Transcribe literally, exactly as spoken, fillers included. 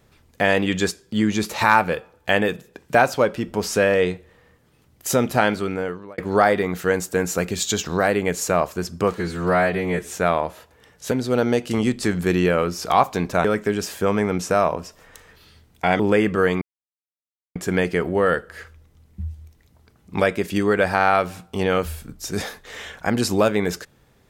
and you just you just have it. And it that's why people say sometimes when they're like writing, for instance, like it's just writing itself. This book is writing itself. Sometimes when I'm making YouTube videos, oftentimes I feel like they're just filming themselves. I'm laboring to make it work. Like if you were to have, you know, if it's, I'm just loving this.